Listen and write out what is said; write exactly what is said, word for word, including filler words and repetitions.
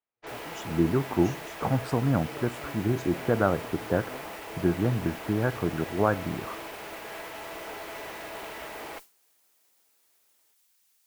Les locaux, transformés en club privé et cabaret-spectacle, deviennent le Théâtre du Roi Lear.